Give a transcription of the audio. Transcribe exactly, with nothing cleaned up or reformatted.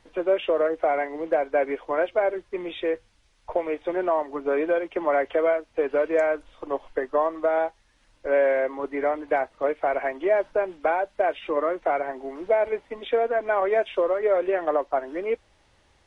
ابتدا شورای فرهنگ عمومی در دبیرخونه‌اش بررسی میشه. کمیسیون نامگذاری داره که مرکب از تعدادی از نخبگان و مدیران دستگاه فرهنگی هستن. بعد در شورای فرهنگ عمومی بررسی میشه و در نهایت شورای عالی انقلاب فرهنگی. یعنی